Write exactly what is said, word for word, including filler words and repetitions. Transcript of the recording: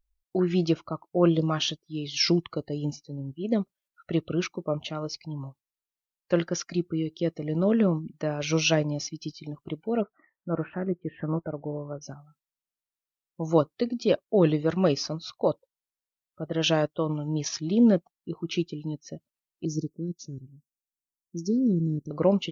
Увидев, как Олли машет ей с жутко таинственным видом, в припрыжку помчалась к нему. Только скрип ее кета линолеум да жужжание осветительных приборов нарушали тишину торгового зала. «Вот ты где, Оливер Мейсон Скотт!» Подражая тону мисс Линнет, их учительницы, изрекла Чарли. Сделала она это громче,